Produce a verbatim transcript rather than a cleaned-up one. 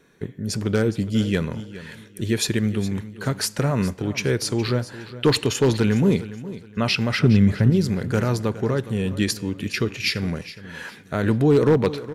не соблюдают гигиену. И я все время думаю, как странно, получается уже то, что создали мы, наши машины и механизмы гораздо аккуратнее действуют и четче, чем мы. А любой робот